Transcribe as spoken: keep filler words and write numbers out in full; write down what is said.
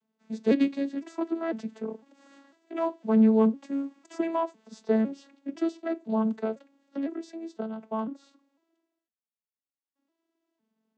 is dedicated for the magic tool. You know, when you want to trim off the stems, you just make one cut and everything is done at once.